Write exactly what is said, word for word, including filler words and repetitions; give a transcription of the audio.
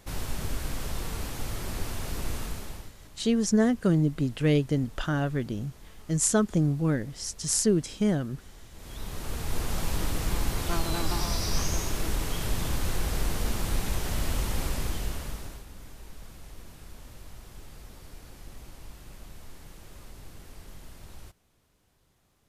She was not going to be dragged into poverty and something worse to suit him.